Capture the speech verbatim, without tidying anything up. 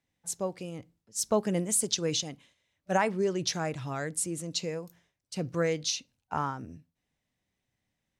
spoken spoken in this situation, but I really tried hard season two to bridge um,